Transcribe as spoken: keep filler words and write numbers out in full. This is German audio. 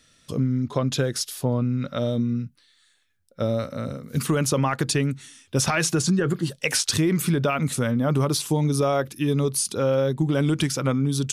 im Kontext von ähm, äh, Influencer-Marketing. Das heißt, das sind ja wirklich extrem viele Datenquellen. Ja? Du hattest vorhin gesagt, ihr nutzt äh, Google Analytics, Analyse